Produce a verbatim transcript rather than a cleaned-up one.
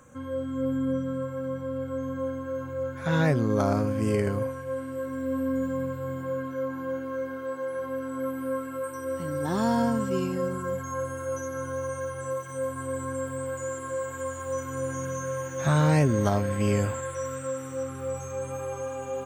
I love you. I love you. I love you.